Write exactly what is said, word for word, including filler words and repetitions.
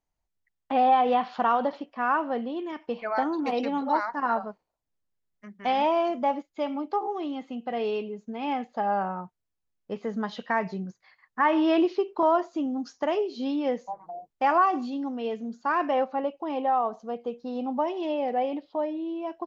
É, aí a fralda ficava ali, né, Eu acho apertando, que é aí ele não tipo afta. gostava. Uhum. É, deve ser muito ruim, assim, para eles, né, essa, esses machucadinhos. Aí ele ficou, assim, uns três dias, peladinho mesmo, sabe? Aí eu falei com ele, ó, você vai ter que ir no banheiro. Aí ele foi